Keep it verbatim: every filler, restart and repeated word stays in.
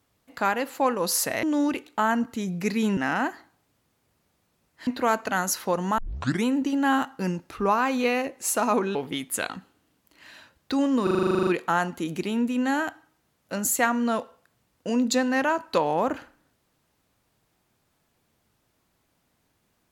care folosesc tunuri antigrină pentru a transforma grindina în ploaie sau loviță. Tunuri antigrindină înseamnă un generator